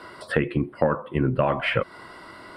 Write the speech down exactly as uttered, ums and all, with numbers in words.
taking part in a dog show.